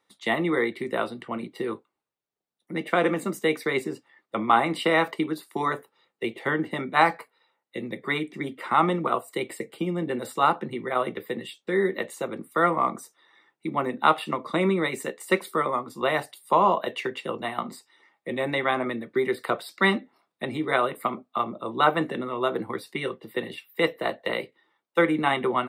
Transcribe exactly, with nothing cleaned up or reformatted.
January two thousand twenty-two. And they tried him in some stakes races. The Mine Shaft, he was fourth. They turned him back in the Grade three Commonwealth Stakes at Keeneland in the slop, and he rallied to finish third at seven furlongs. He won an optional claiming race at six furlongs last fall at Churchill Downs. And then they ran him in the Breeders' Cup Sprint, and he rallied from um, eleventh in an eleven-horse field to finish fifth that day, thirty-nine to one